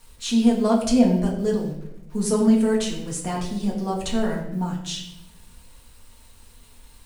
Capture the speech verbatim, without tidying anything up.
She had loved him but little, whose only virtue was that he had loved her much.